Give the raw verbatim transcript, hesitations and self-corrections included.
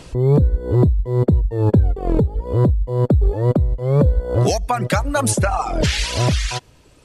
Oppan Gangnam Style.